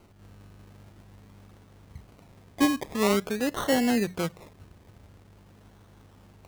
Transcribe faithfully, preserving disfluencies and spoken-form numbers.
пинк флойд лекция на ютуб.